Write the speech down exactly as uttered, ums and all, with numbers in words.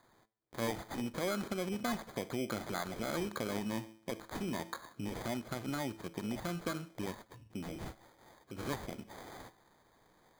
Cześć i czołem, szanowni państwo, tu Łukasz Lamza i kolejny odcinek miesiąca w nauce. Tym miesiącem jest dziś wrzesień.